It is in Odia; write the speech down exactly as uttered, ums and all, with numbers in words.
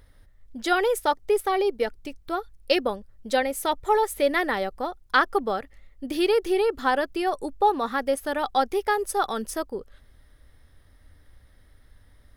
ଜଣେ ଶକ୍ତିଶାଳୀ ବ୍ୟକ୍ତିତ୍ୱ ଏବଂ ଜଣେ ସଫଳ ସେନାନାୟକ, ଆକବର ଧୀରେ ଧୀରେ ଭାରତୀୟ ଉପମହାଦେଶର ଅଧିକାଂଶ ଅଂଶକୁ